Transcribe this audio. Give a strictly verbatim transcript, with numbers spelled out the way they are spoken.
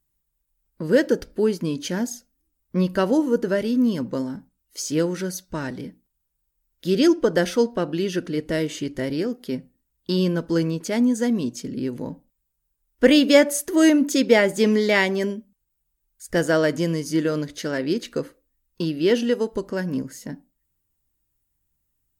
В этот поздний час никого во дворе не было, все уже спали. Кирилл подошел поближе к летающей тарелке, и инопланетяне заметили его. «Приветствуем тебя, землянин!» – сказал один из зеленых человечков и вежливо поклонился.